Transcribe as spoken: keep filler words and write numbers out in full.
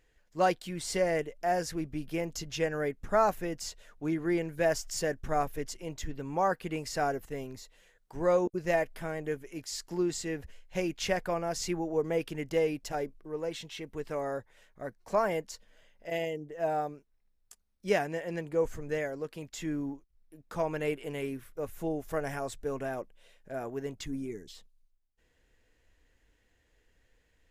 Like you said, as we begin to generate profits, we reinvest said profits into the marketing side of things, grow that kind of exclusive, hey, check on us, see what we're making today type relationship with our, our clients. And, um, yeah, and then, and then go from there, looking to culminate in a, a full front of house build out uh, within two years.